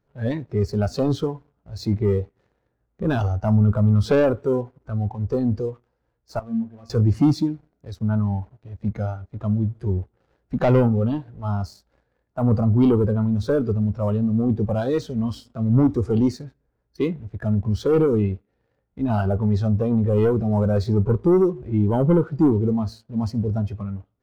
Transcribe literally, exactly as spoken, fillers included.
¿eh? Que es el ascenso. Así que, que nada, estamos en el camino cierto, estamos contentos, sabemos que va a ser difícil, es un año que fica, fica muito, fica longo, né? Mas estamos tranquilos que está el camino cierto, estamos trabajando mucho para eso, nos estamos muy felices, ¿sí? De ficar en crucero y, y nada, la comisión técnica y yo estamos agradecidos por todo y vamos por el objetivo, que es lo más, lo más importante para nosotros.